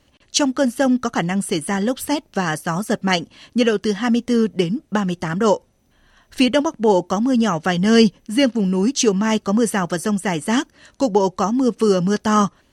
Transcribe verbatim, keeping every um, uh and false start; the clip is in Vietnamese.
Trong cơn dông có khả năng xảy ra lốc sét và gió giật mạnh, nhiệt độ từ hai mươi tư đến ba mươi tám độ. Phía Đông Bắc Bộ có mưa nhỏ vài nơi, riêng vùng núi chiều mai có mưa rào và dông rải rác, cục bộ có mưa vừa mưa to.